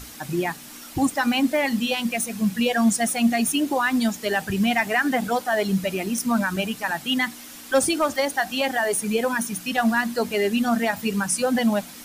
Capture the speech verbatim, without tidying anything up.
Habría justamente el día en que se cumplieron sesenta y cinco años de la primera gran derrota del imperialismo en América Latina, los hijos de esta tierra decidieron asistir a un acto que devino reafirmación de nuestra